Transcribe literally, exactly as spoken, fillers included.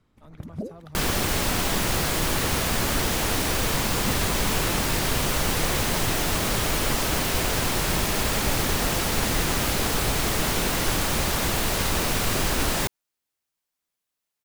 angemacht habe.